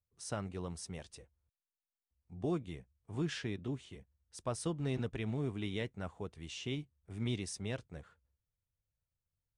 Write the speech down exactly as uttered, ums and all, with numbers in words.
с ангелом смерти. Боги, высшие духи, способные напрямую влиять на ход вещей в мире смертных,